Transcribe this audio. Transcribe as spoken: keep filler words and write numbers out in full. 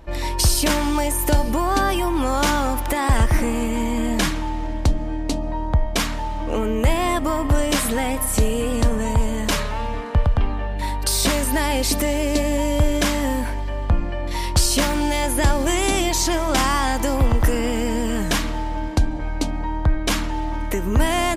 що ми з тобою, мов птахи, у небо би злетіли. Чи знаєш ти, що не залишила думки? Ти в мене